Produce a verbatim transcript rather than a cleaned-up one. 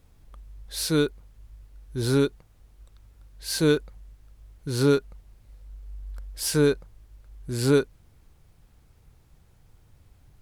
す、ず、す、ず、す、ず。